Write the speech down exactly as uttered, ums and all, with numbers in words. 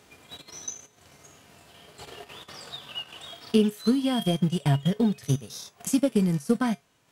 Im Frühjahr werden die Erpel umtriebig. Sie beginnen zu balzen.